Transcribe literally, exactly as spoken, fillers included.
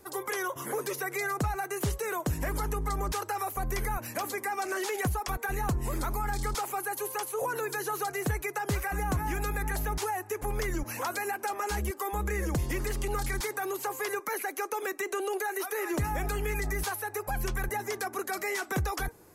Cumpriram, muitos seguiram, bala desistiram. Enquanto o promotor tava a fatigar, eu ficava nas minhas só batalhar. Agora que eu tô a fazer sucesso, olho invejoso a dizer que tá me calhar. E o nome cresceu bué, tipo milho. A velha dá uma like como brilho. E diz que não acredita no seu filho, pensa que eu tô metido num grande estrilho. Em dois mil e dezessete eu quase perdi a vida porque alguém apertou o gatilho.